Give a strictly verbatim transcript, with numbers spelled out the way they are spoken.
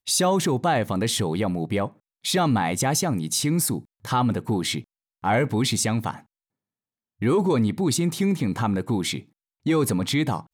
销售拜访的首要目标是让买家向你倾诉他们的故事，而不是相反。如果你不先听听他们的故事，又怎么知道